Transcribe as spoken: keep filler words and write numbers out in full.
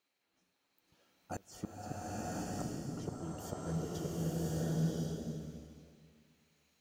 Als Flugzeug und verwendete